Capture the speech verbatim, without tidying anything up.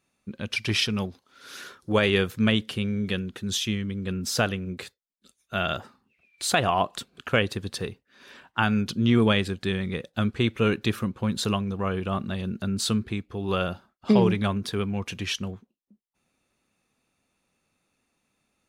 a traditional way of making and consuming and selling, uh, say, art, creativity, and newer ways of doing it. And people are at different points along the road, aren't they? And, and some people are holding mm. on to a more traditional